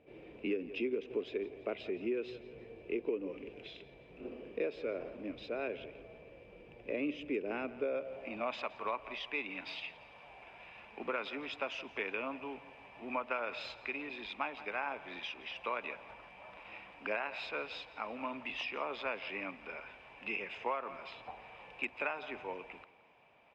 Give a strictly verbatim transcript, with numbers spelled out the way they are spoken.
e antigas parcerias econômicas. Essa mensagem é inspirada em nossa própria experiência. O Brasil está superando uma das crises mais graves de sua história, graças a uma ambiciosa agenda de reformas que traz de volta